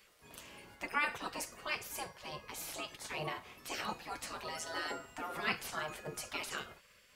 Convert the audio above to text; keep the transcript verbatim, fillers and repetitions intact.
The Grow Clock is quite simply a sleep trainer to help your toddlers learn the right time for them to get up